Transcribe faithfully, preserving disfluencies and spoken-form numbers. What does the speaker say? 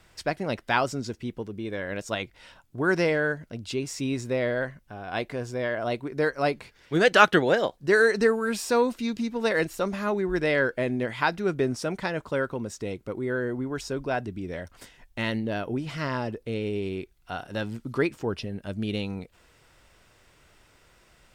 expecting like thousands of people to be there, and it's like we're there, like J C's there, uh, Ika's there, like they're like we met Doctor Will. There, there were so few people there, and somehow we were there, and there had to have been some kind of clerical mistake, but we were we were so glad to be there, and uh, we had a uh, the great fortune of meeting